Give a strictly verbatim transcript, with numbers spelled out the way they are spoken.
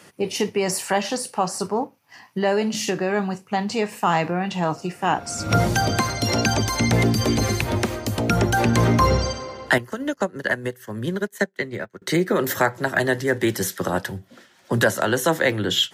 It should be as fresh as possible, low in sugar and with plenty of fiber and healthy fats. Ein Kunde kommt mit einem Metformin-Rezept in die Apotheke und fragt nach einer Diabetesberatung. Und das alles auf Englisch.